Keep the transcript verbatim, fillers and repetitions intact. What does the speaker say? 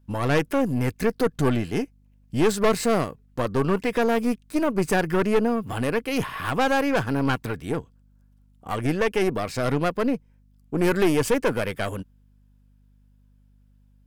मलाई त नेतृत्व टोलीले यस वर्ष पदोन्नतिका लागि किन विचार गरिएन भनेर केही हावादारी बहाना मात्र दियो। अघिल्ला केही वर्षहरूमा पनि उनीहरूले यसै त गरेका हुन्।